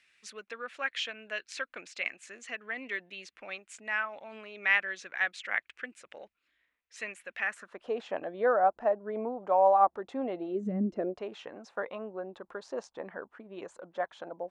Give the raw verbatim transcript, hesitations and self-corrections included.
with the reflection that circumstances had rendered these points now only matters of abstract principle, since the pacification of Europe had removed all opportunities and temptations for England to persist in her previous objectionable